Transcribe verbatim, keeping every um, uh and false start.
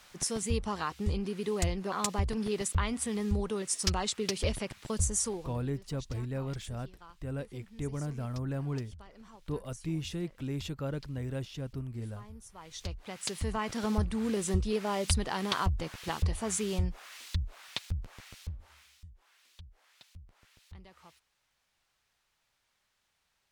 zur separaten individuellen Bearbeitung jedes einzelnen Moduls, zum Beispiel durch Effektprozessoren. कॉलेजच्या पहिल्या वर्षात त्याला एकटेपणा जाणवल्यामुळे तो अतिशय क्लेशकारक नैराश्यातून गेला. Zwei Steckplätze für weitere Module sind jeweils mit einer Abdeckplatte versehen. An der Kopf